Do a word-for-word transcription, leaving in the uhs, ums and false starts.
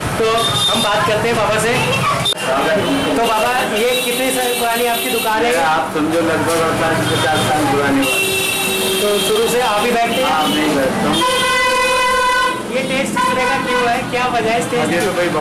तो हम बात करते हैं बाबा से। तो बाबा ये कितने साल पुरानी आपकी दुकान है? आप समझो लगभग अड़तालीस पचास साल पुरानी। तो शुरू से आप ही बैठते हैं? हाँ, नहीं बैठता हूँ। ये टेस्ट करने का क्यों है, क्या वजह है इस टेस्ट?